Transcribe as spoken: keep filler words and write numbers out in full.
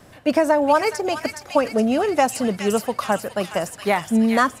Because I wanted to make the point, when you invest in a beautiful carpet like this, yes, nothing